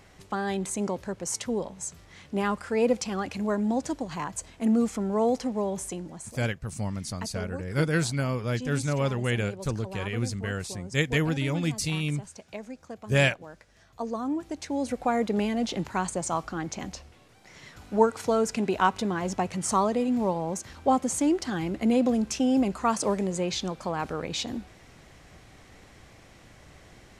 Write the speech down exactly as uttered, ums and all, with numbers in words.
find single-purpose tools. Now creative talent can wear multiple hats and move from role to role seamlessly. Pathetic performance on Saturday. The there's no like. There's no other way to, to look at it. It was embarrassing. They, they were the only team to every clip on that, the network, along with the tools required to manage and process all content. Workflows can be optimized by consolidating roles, while at the same time enabling team and cross-organizational collaboration.